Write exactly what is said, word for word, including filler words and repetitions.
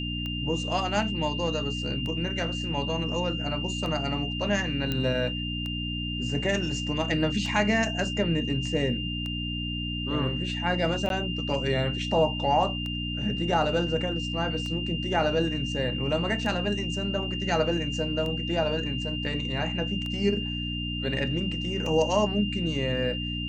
بُص آه، أنا عارف الموضوع ده، بس ب نرجع بس لموضوعنا الأول. أنا بُص أنا أنا مقتنع إن ال الذكاء الاصطناعي إن ما فيش حاجة أذكى من الإنسان. يعني ما إمم. فيش حاجة مثلًا تت يعني ما فيش توقعات هتيجي على بال الذكاء الاصطناعي بس ممكن تيجي على بال الإنسان، ولو ما جاتش على بال الإنسان ده ممكن تيجي على بال الإنسان ده، ممكن تيجي على بال إنسان تاني. يعني إحنا في كتير بني آدمين كتير هو آه ممكن ي